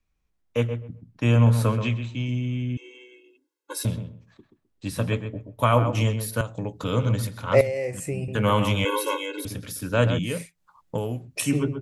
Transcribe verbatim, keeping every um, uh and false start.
é ter a noção de que, assim, de saber o- qual é o dinheiro que você está colocando nesse caso. É, Se sim, não é um dinheiro só que você precisaria, ou que vo- sim.